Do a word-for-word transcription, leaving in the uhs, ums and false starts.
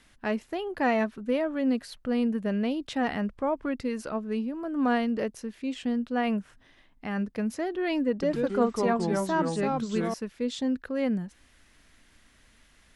I think I have therein explained the nature and properties of the human mind at sufficient length, and considering the difficulty of the subject with sufficient clearness.